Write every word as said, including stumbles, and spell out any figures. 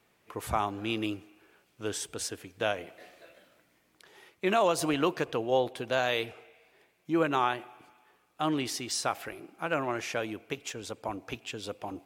profound meaning this specific day. You know, as we look at the world today, you and I only see suffering. I don't want to show you pictures upon pictures upon